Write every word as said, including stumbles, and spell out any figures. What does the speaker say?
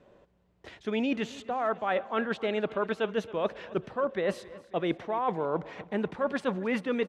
So we need to start by understanding the purpose of this book, the purpose of a proverb, and the purpose of wisdom